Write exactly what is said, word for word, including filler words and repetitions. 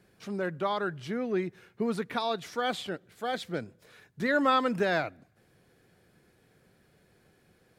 from their daughter Julie, who was a college freshman. Dear Mom and Dad,